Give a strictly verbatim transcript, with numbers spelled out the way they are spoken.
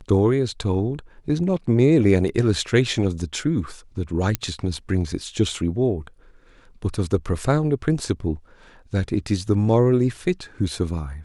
story as told is not merely an illustration of the truth that righteousness brings its just reward, but of the profounder principle that it is the morally fit who survive.